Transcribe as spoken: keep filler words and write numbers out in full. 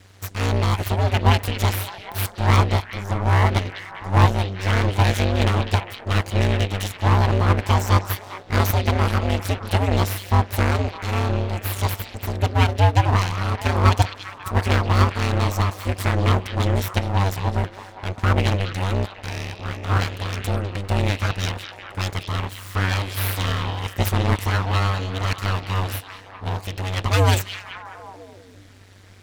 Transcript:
And uh, if you really want to just spread the word and grow the John version, you know, get my community to just grow a little more, because that's honestly going to help me keep doing this full time, and it's just, it's a good way to do a giveaway. I kind of like it. It's working out well, and there's a future note when this giveaway is over. I'm probably going to be doing, uh, well, no, I'm going to be doing a copy of Grand Theft Auto five, so if this one works out well and we like how it goes, we'll keep doing it. But anyways,